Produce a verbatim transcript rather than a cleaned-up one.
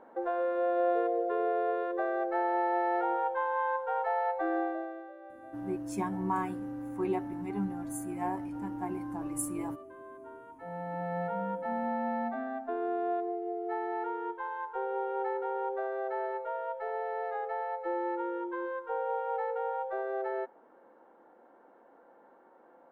de Chiang Mai fue la primera universidad estatal establecida.